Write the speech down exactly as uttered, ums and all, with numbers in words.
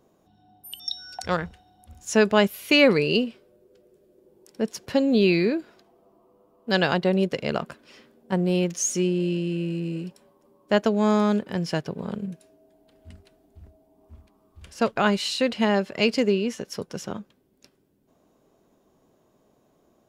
Alright. So by theory, let's pin you. No, no, I don't need the airlock. I need the... that the one and that the one. So I should have eight of these. Let's sort this out.